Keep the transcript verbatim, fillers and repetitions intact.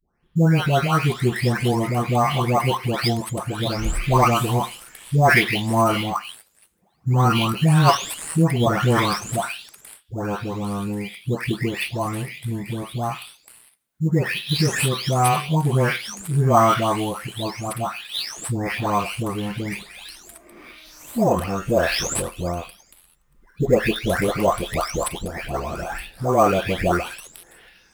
Monet äitityksien puolelta alkaa, alkaa potkia puolustaa sen verran, mutta palataan tuohon jääkiekon maailmaan. Maailmaan vähän joku verran seuraan sitä tällä tuolla niin jottikiekkoa, niin, niin tuota... Miten, miten tuota, onko se hyvä aikaa vuosi, kun alkaa myös vaalastoivien kenttä? Onhan tässä tuota... Miten pitää kyllä tuosta katsoa, kun tehdään valailee. Valailee kesällä.